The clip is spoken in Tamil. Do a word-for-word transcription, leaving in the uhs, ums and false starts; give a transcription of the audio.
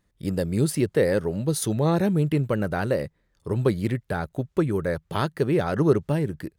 இந்த மியூசியத்த ரொம்ப சுமாரா மெயின்டெயின் பண்ணதால ரொம்ப இருட்டா குப்பையோட பாக்கவே அருவருப்பா இருக்கு.